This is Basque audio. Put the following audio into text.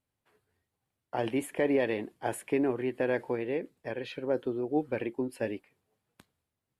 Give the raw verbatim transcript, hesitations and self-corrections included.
Aldizkariaren azken orrietarako ere erreserbatu dugu berrikuntzarik.